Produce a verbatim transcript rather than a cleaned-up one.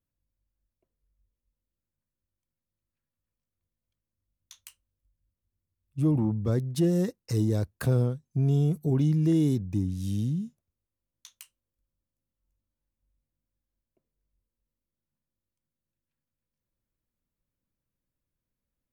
Yorùbá jẹ́ ẹ̀yà kan ní orílẹ̀-èdè yìí.